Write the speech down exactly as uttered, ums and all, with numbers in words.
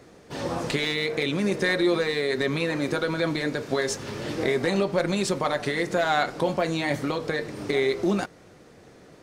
que el Ministerio de, de Minas, el Ministerio de Medio Ambiente, pues eh, den los permisos para que esta compañía explote eh, una